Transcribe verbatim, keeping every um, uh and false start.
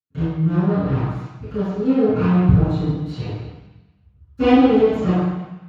and never off because you are important too. twenty minutes of